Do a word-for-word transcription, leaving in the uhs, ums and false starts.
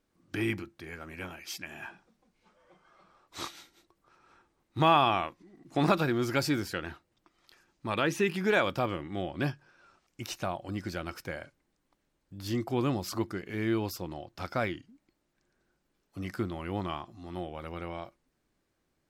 ベイブって映画見れないしねまあこの辺り難しいですよね。まあ来世紀ぐらいは多分もうね、生きたお肉じゃなくて人工でもすごく栄養素の高いお肉のようなものを我々は